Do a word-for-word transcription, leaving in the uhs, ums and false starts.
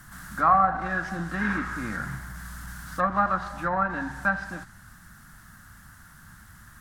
God is indeed here. So let us join in festive